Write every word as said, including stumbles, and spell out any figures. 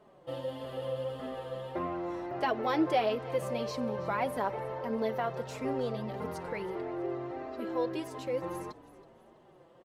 That one day this nation will rise up and live out the true meaning of its creed. We hold these truths